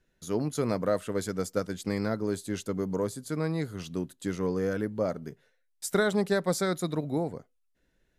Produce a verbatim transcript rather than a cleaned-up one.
Зумца, набравшегося достаточной наглости, чтобы броситься на них, ждут тяжелые алебарды. Стражники опасаются другого.